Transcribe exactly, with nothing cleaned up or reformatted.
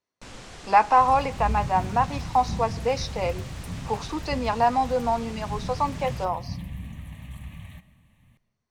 La parole est à Madame Marie-Françoise Bechtel, pour soutenir l'amendement numéro soixante-quatorze.